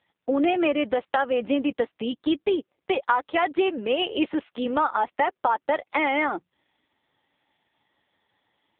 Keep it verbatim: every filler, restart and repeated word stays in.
उन्हें मेरे दस्तावेजें दी तस्दीक कीती ते आख्या जे मैं इस स्कीमा आस्तै पात्र ऐ आं।